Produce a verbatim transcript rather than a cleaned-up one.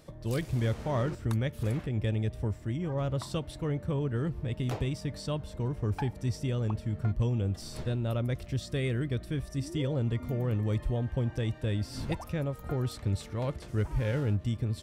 Zoid can be acquired through Mechlink and getting it for free, or add a sub-score encoder, make a basic sub-score for fifty steel and two components. Then add a mech gestator, get fifty steel and decor and wait one point eight days. It can of course construct, repair and deconstruct